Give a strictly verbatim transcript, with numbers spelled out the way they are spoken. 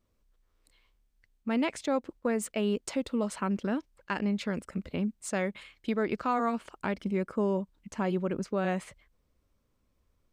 My next job was a total loss handler at an insurance company. So if you wrote your car off, I'd give you a call, I'd tell you what it was worth,